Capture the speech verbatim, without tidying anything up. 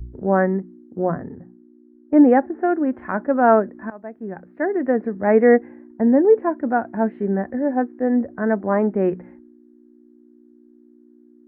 one one. In the episode, we talk about how Becky got started as a writer, and then we talk about how she met her husband on a blind date